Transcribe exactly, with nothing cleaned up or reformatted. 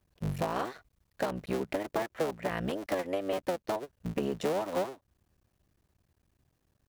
वाह, कंप्यूटर पर प्रोग्रामिंग करने में तो तुम बेजोड़ हो।